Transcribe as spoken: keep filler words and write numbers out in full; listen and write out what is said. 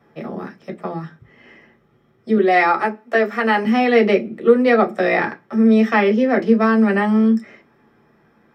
เดี๋ยวอะเก็ตปะวะอยู่แล้วอะเตยพนันให้เลยเด็กรุ่นเดียวกับเตยอะมีใครที่แบบที่บ้านมานั่ง